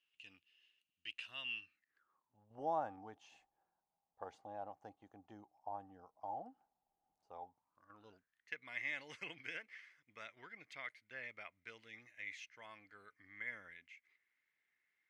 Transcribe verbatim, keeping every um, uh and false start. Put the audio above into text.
can become one, which personally I don't think you can do on your own. So a little tip my hand a little bit, but we're going to talk today about building a stronger marriage.